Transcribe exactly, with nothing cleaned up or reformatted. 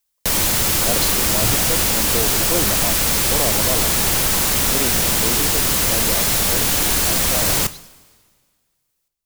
varsti mainitud on toodud Põlvamaa Orava vallas. Erinevad toodused välja arvatud võrdsust.